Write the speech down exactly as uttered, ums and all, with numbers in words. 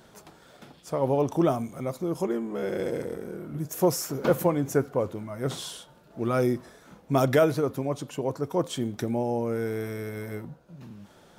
צריך לעבור על כולם. אנחנו יכולים אה, לתפוס איפה נמצאת פה התאומה. יש אולי מעגל של התאומות שקשורות לקודשים, כמו... אה,